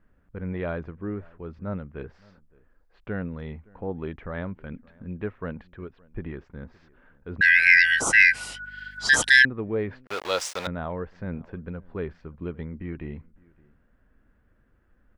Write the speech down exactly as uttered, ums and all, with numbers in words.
But in the eyes of Ruth was none of this. Sternly, coldly triumphant, indifferent to its piteousness, as safe. She scanned to the waist that less than an hour since had been a place of living beauty.